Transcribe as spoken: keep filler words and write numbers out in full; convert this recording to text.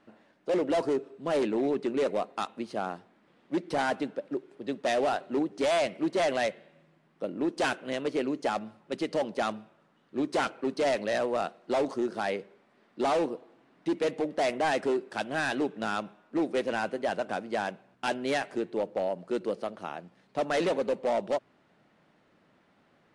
สรุปแล้วคือไม่รู้จึงเรียกว่าอวิชชาวิชาจึงจึงแปลว่ารู้แจ้งรู้แจ้งอะไรก็รู้จักเนี่ยไม่ใช่รู้จำไม่ใช่ท่องจำรู้จักรู้แจ้งแล้วว่าเราคือใครเราที่เป็นปรุงแต่งได้คือขันธ์ห้ารูปนามรูปเวทนาสัญญาสังขารวิญญาณอันเนี้ยคือตัวปลอมคือตัวสังขารทำไมเรียกว่าตัวปลอมเพราะ